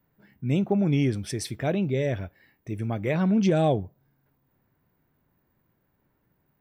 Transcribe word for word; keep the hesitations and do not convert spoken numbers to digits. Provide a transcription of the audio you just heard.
nem comunismo. Vocês ficaram em guerra. Teve uma guerra mundial.